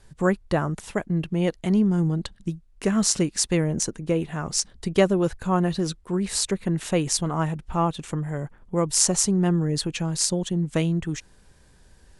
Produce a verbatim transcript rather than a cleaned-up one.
Breakdown threatened me at any moment. The ghastly experience at the gatehouse, together with Carnetta's grief-stricken face when I had parted from her, were obsessing memories which I sought in vain to